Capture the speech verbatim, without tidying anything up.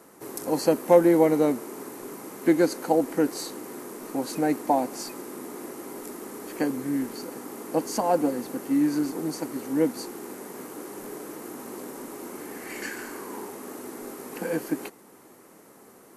Also probably one of the biggest culprits for snake bites. This guy moves, not sideways, but he uses almost like his ribs. Perfect.